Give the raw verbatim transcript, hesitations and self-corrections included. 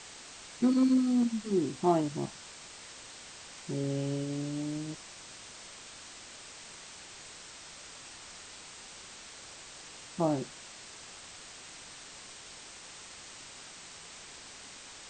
うーん、はいはい。へえ。はい。